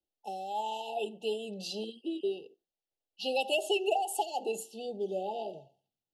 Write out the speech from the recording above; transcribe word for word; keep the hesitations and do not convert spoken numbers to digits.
Ah, entendi. Chega até a ser engraçado esse filme, né?